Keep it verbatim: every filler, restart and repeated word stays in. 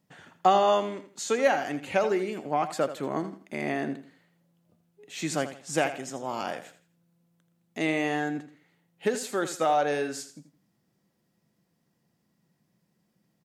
Um, so yeah, and Kelly walks up to him and she's like, Zach is alive. And his first thought is,